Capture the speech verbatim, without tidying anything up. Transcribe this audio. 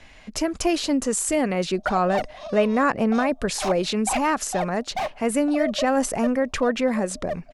Temptation to sin, as you call it, lay not in my persuasions half so much as in your jealous anger toward your husband.